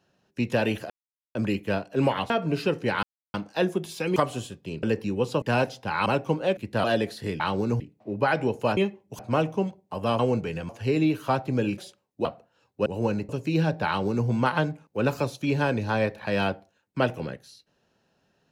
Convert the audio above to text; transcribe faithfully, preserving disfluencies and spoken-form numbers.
في تاريخ أمريكا المعاصر. كتاب نشر في عام ألف وتسعمائة وخمسة وستين التي وصف تاج تعاون مالكوم إكس كتاب أليكس هيلي عاونه، وبعد وفاته مالكوم أضاف تعاون بين هيلي خاتمة لإكس واب، وهو نقطة فيها تعاونهم معا ولخص فيها نهاية حياة مالكوم إكس.